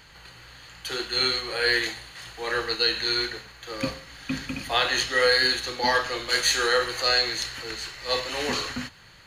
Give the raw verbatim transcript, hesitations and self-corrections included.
to do a, whatever they do to, to find his graves, to mark them, make sure everything is, is up in order.